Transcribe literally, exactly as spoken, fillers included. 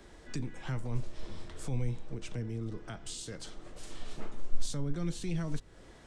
didn't have one for me, which made me a little upset. So we're going to see how this